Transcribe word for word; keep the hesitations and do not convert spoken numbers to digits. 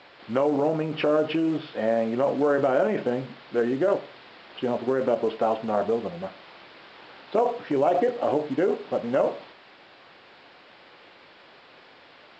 no roaming charges, and you don't worry about anything. There you go. So you don't have to worry about those one thousand dollar bills anymore. So if you like it, I hope you do. Let me know.